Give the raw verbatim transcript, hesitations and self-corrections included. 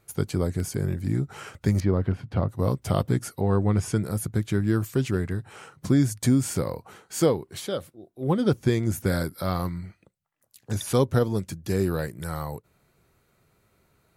that you'd like us to interview, things you'd like us to talk about, topics, or want to send us a picture of your refrigerator, please do so. So, Chef, one of the things that um, is so prevalent today right now